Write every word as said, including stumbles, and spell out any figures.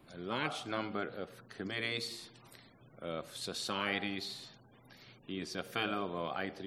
a large number of committees, of societies. He is a fellow of I E E E